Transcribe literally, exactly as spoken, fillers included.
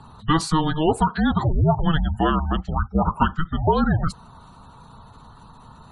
best-selling author and award-winning environmental reporter Craig Pittman. My name is